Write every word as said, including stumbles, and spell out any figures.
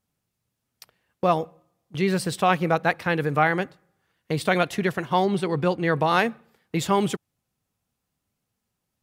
Well, Jesus is talking about that kind of environment. And he's talking about two different homes that were built nearby. These homes